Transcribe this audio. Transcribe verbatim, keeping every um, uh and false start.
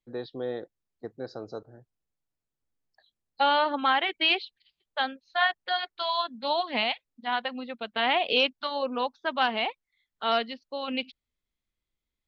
देश में कितने संसद हैं? अ, हमारे देश में संसद तो दो है, जहां तक मुझे पता है। एक तो लोकसभा है, अ, जिसको